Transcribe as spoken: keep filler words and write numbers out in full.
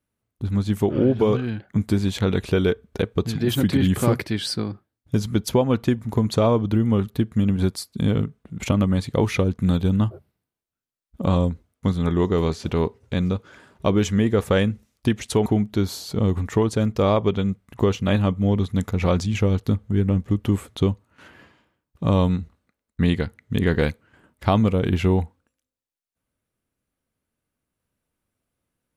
Das muss ich von oben und das ist halt eine kleine Depper zum Aufgreifen. Das ist natürlich praktisch so. Also bei zweimal tippen kommt es auch, aber dreimal tippen, wenn ich jetzt ja, standardmäßig ausschalten hat, ja, ne? Uh, muss ich noch schauen, was ich da ändere. Aber ist mega fein. Tippst zwar, kommt das uh, Control Center, aber dann gehst du in einen Modus und dann kannst du alles einschalten, wie dann Bluetooth und so. Um, mega, mega geil. Kamera ist schon